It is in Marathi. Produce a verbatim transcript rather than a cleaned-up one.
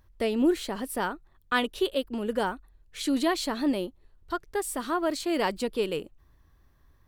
तैमूरशाहचा आणखी एक मुलगा शुजा शाहने फक्त सहा वर्षे राज्य केले.